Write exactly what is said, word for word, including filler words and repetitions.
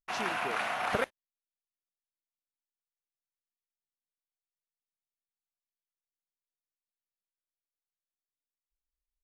cinque, tre.